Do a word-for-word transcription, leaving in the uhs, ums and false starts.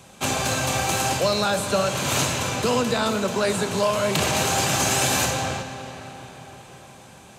One last stunt, going down in a blaze of glory.